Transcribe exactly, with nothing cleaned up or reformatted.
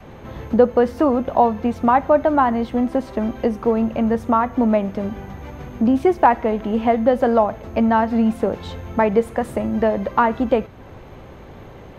The pursuit of the smart water management system is going in the smart momentum. D C S faculty helped us a lot in our research by discussing the architecture